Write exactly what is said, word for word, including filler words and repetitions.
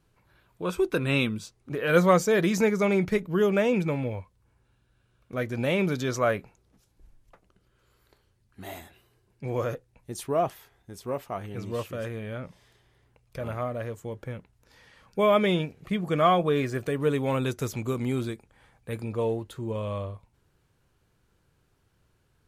What's with the names? Yeah, that's what I said. These niggas don't even pick real names no more. Like, the names are just like... Man. What? It's rough. It's rough out here. It's rough streets. out here, yeah. Kind of hard out here for a pimp. Well, I mean, people can always, if they really want to listen to some good music, they can go to... uh